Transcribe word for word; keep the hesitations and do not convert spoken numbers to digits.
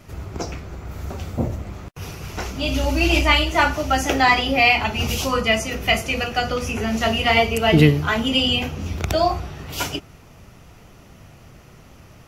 ये जो भी डिजाइन आपको पसंद आ रही है, अभी देखो जैसे फेस्टिवल का तो सीजन चल ही रहा है, दिवाली आ ही रही है, तो